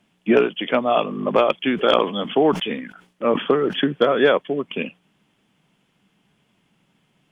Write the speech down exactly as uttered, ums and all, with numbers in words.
get it to come out in about two thousand fourteen. Oh, for two thousand, yeah, fourteen.